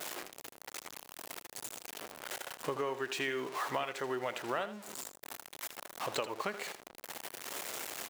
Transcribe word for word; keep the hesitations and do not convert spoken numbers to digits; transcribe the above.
We'll go over to our monitor we want to run. I'll double click.